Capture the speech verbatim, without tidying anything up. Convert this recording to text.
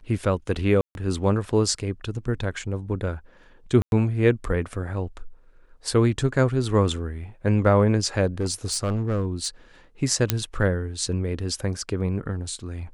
He felt that he owed his wonderful escape to the protection of Buddha, to whom he had prayed for help. So he took out his rosary, and bowing his head as the sun rose, he said his prayers and made his thanksgiving earnestly.